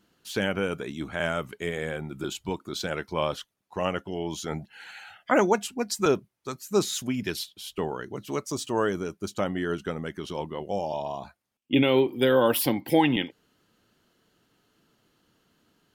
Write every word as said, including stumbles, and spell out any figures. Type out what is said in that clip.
Santa that you have in this book, The Santa Claus Chronicles. And I don't know, what's what's the what's the sweetest story? What's what's the story that this time of year is going to make us all go, aw? You know, there are some poignant